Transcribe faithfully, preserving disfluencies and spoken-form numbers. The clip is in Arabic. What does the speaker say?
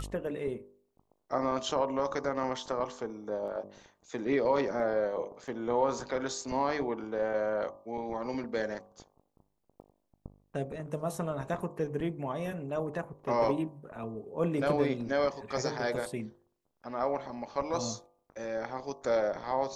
تشتغل ايه؟ انا ان شاء الله كده انا بشتغل في ال في الاي اي، في اللي هو الذكاء الاصطناعي وال- وعلوم البيانات. طب انت مثلا هتاخد تدريب معين، ناوي تاخد اه، تدريب؟ او قول لي كده ناوي ال- ناوي اخد كذا الحاجات حاجة. بالتفصيل. انا اول لما اخلص اه. آه، هاخد هقعد